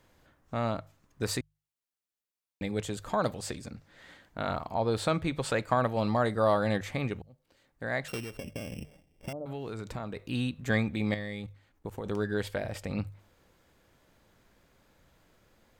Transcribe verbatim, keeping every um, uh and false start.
uh, the season, which is carnival season. Uh, although some people say carnival and Mardi Gras are interchangeable, they're actually different things. Carnival is a time to eat, drink, be merry before the rigorous fasting.